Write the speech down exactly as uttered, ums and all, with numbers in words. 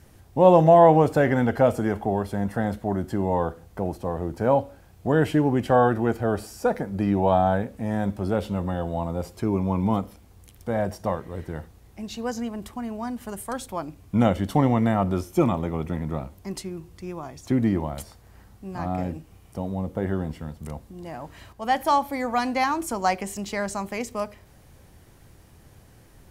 Well, Amara was taken into custody, of course, and transported to our Gold Star Hotel, where she will be charged with her second D U I and possession of marijuana. That's two in one month. Bad start right there. And she wasn't even twenty-one for the first one. No, she's twenty-one now. It's still not legal to drink and drive. And two D U Is. Two D U Is. Not I good. Don't want to pay her insurance bill. No. Well, that's all for your rundown, so like us and share us on Facebook.